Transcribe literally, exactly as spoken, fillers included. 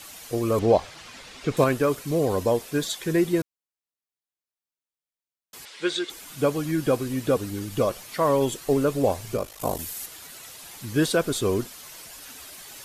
Au revoir. To find out more about this Canadian, visit w w w dot charles olevoix dot com. This episode